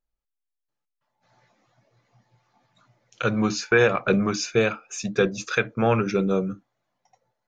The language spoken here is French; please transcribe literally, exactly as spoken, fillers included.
Atmosphère, atmosphère, cita distraitement le jeune homme.